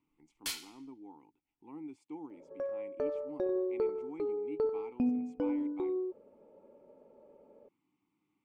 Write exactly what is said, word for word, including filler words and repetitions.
from around the world. Learn the stories behind each one and enjoy unique bottles inspired by